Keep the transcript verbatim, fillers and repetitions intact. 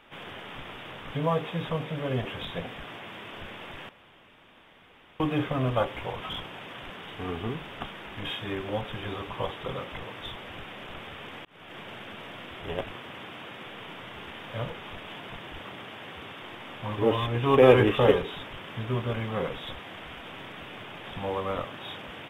you might see something very interesting. Two different electrodes. Mm-hmm. You see voltages across the electrodes. Yeah. Yeah. Well, we do the reverse. We do the reverse. Small amounts.